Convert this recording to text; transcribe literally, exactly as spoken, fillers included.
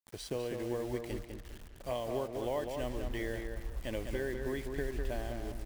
facility to where we can uh, work a large number of deer in a very brief period of time with